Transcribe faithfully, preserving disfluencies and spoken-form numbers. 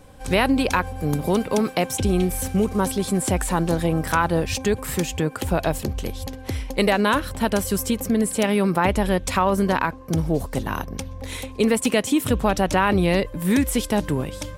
Werden die Akten rund um Epsteins mutmaßlichen Sexhandelring gerade Stück für Stück veröffentlicht. In der Nacht hat das Justizministerium weitere tausende Akten hochgeladen. Investigativreporter Daniel wühlt sich da durch.